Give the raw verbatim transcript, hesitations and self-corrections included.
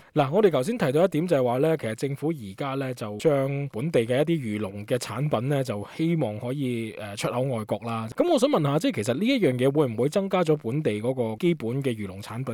嗱，我哋頭先提到一點就係話咧，其實政府而家咧就將本地嘅一啲漁農嘅產品咧，就希望可以誒出口外國啦。咁我想問下，即係其實呢一樣嘢會唔會增加咗本地嗰個基本嘅漁農產品